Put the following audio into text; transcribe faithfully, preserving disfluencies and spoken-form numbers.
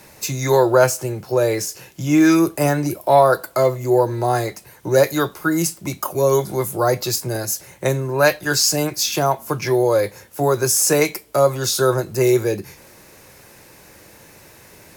to your resting place, you and the ark of your might. Let your priest be clothed with righteousness, and let your saints shout for joy, for the sake of your servant David.